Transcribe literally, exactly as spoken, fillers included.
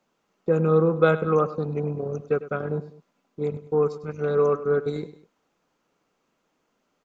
The Nauru battle was ending now. Japanese reinforcements were already